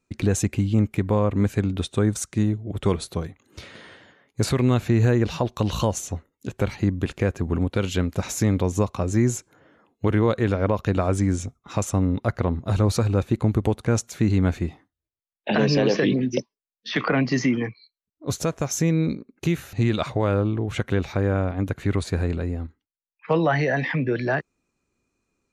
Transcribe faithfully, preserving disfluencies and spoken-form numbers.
كلاسيكيين كبار مثل دوستويفسكي وتولستوي. يسرنا في هاي الحلقة الخاصة الترحيب بالكاتب والمترجم تحسين رزاق عزيز والروائي العراقي العزيز حسن أكرم. أهلا وسهلا فيكم ببودكاست فيه ما فيه. أهلا وسهلا فيك. شكرا جزيلا. أستاذ تحسين، كيف هي الأحوال وشكل الحياة عندك في روسيا هاي الأيام؟ والله الحمد لله